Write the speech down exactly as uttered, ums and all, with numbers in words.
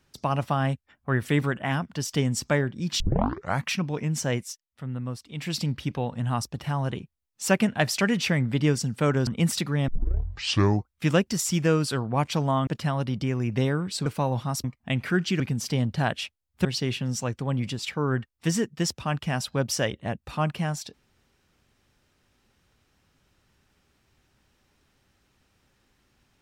Spotify, or your favorite app to stay inspired each day. Actionable insights from the most interesting people in hospitality. Second, I've started sharing videos and photos on Instagram. So if you'd like to see those or watch along Hospitality Daily there, so to follow Hospitality, I encourage you to we can stay in touch. Conversations like the one you just heard, visit this podcast website at podcast.